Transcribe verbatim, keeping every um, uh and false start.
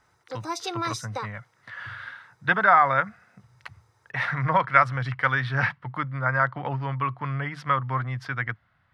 To, toしました。Jdeme dále. Mnohokrát jsme říkali, že pokud na nějakou automobilku nejsme odborníci, tak je